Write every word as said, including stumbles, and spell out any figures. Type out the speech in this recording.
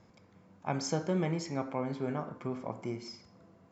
I'm certain many Singaporeans will not approve of this